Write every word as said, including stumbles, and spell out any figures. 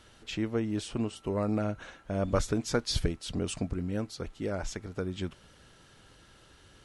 E isso nos torna uh, bastante satisfeitos. Meus cumprimentos aqui à Secretaria de Educação.